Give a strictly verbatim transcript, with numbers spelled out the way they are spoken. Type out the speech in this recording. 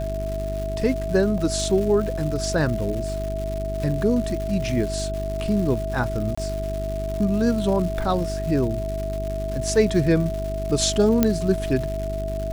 Take then the sword and the sandals, and go to Aegeus, king of Athens, who lives on Pallas Hill, and say to him, The stone is lifted,